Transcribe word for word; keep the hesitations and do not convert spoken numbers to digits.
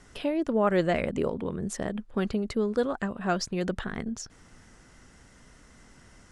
"Carry the water there," the old woman said, pointing to a little outhouse near the pines.